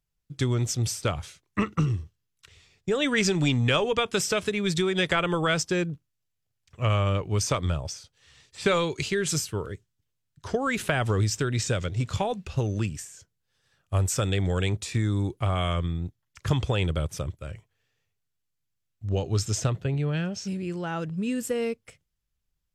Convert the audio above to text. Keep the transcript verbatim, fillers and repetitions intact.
doing some stuff. The only reason we know about the stuff that he was doing that got him arrested uh, was something else. So here's the story. Corey Favreau, he's thirty-seven. He called police on Sunday morning to um, complain about something. What was the something, you asked? Maybe loud music.